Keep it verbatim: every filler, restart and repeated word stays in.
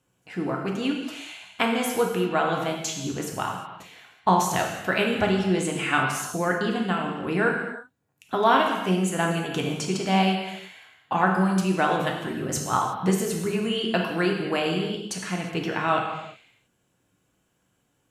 who work with you, and this would be relevant to you as well. Also, for anybody who is in-house or even not a lawyer, a lot of the things that I'm going to get into today are going to be relevant for you as well. This is really a great way to kind of figure out